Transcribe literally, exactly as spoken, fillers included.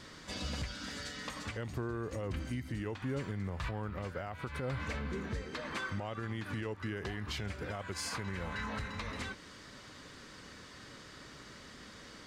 Emperor of Ethiopia in the Horn of Africa. Modern Ethiopia, ancient Abyssinia.